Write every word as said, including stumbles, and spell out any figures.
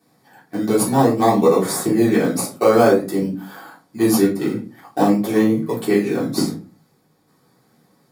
and the small number of civilians arrived in the city on three occasions.